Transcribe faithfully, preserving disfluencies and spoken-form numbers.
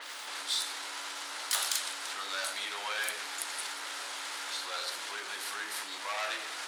Just turn that meat away so that's completely free from the body.